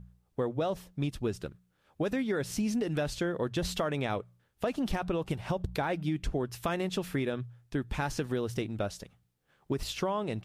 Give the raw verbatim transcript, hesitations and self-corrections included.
where wealth meets wisdom. Whether you're a seasoned investor or just starting out, Viking Capital can help guide you towards financial freedom through passive real estate investing. With strong and